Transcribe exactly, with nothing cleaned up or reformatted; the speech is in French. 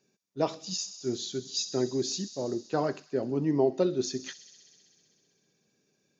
L'artiste se distingue aussi par le caractère monumental de ses créations.